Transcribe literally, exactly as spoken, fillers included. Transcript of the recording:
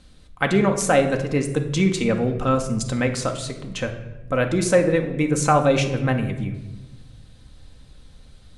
I do not say that it is the duty of all persons to make such signature, but I do say that it will be the salvation of many of you.